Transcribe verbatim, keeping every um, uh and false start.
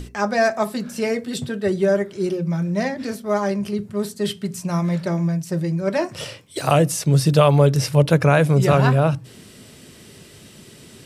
Aber offiziell bist du der Jörg Edelmann, ne? Das war eigentlich bloß der Spitzname damals ein wenig, oder? Ja, jetzt muss ich da mal das Wort ergreifen und ja. sagen, ja,